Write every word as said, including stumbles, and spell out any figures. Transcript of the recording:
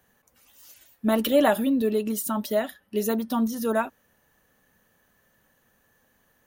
Malgré la ruine de l'église Saint-Pierre, les habitants d'Isola